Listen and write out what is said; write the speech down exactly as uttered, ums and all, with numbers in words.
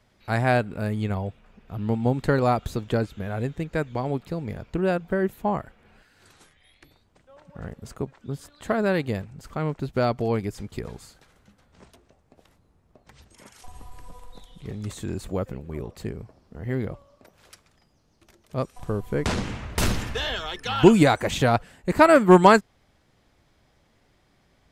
I had, uh, you know, a momentary lapse of judgment. I didn't think that bomb would kill me. I threw that very far. All right, let's go. Let's try that again. Let's climb up this bad boy and get some kills. Getting used to this weapon wheel too. All right, here we go. Up, oh, perfect. There, I got Booyakasha. It kind of reminds.